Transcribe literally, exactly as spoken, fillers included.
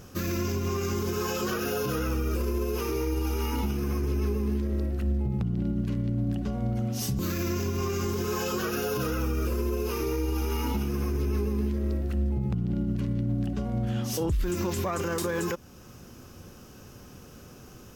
O fill ko fare rendo